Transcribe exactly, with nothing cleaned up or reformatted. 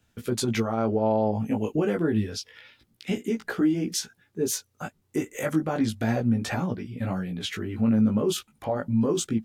if it's a drywall, you know, whatever it is, it, it creates this, uh, it, everybody's bad mentality in our industry, when in the most part, most people